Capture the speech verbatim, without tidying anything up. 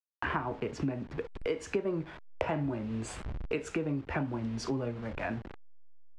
how it's meant to be. It's giving Penguins. It's giving Penguins all over again.